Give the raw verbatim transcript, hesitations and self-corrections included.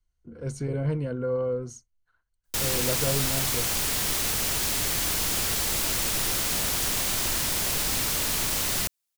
Estuvieron genial los, eh, las adivinanzas.